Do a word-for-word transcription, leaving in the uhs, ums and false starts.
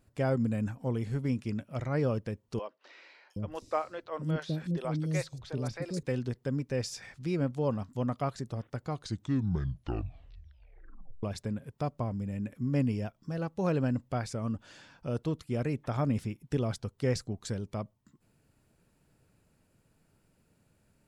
käyminen oli hyvinkin rajoitettua. No, mutta nyt on myös Tilastokeskuksella selvitelty, että miten viime vuonna, vuonna kaksituhattakaksikymmentä, tapaaminen meni. Ja meillä puhelimen päässä on tutkija Riitta Hanifi Tilastokeskukselta.